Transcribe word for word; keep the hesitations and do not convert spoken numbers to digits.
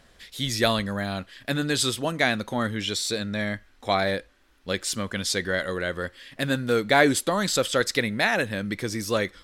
He's yelling around. And then there's this one guy in the corner who's just sitting there, quiet, like smoking a cigarette or whatever. And then the guy who's throwing stuff starts getting mad at him because he's like,